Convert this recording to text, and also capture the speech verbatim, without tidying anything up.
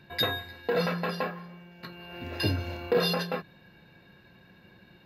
Tuh.